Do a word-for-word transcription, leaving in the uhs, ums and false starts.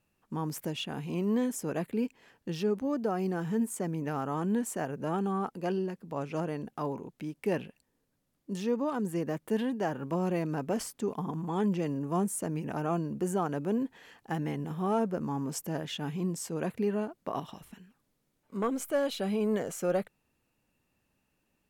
مامۆستا شاهین سورکلی جبو داینا هند سمیناران سردانا گلک باجار اوروپی کر. جبو ام زیدتر درباره مبست و آمانجن وان سمیناران بزانبن امنها به مامۆستا شاهین سورکلی را با آخافن. مامۆستا شاهین سورکلی